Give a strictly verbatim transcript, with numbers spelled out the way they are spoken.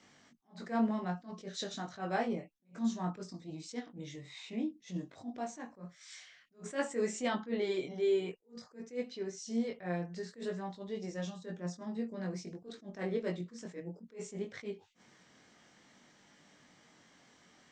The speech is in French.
En tout cas, moi, maintenant qui recherche un travail, quand je vois un poste en fiduciaire, mais je fuis, je ne prends pas ça, quoi. Donc ça, c'est aussi un peu les les autres côtés, puis aussi, heu, de ce que j'avais entendu des agences de placement, vu qu'on a aussi beaucoup de frontaliers, bah, du coup, ça fait beaucoup baisser les prix.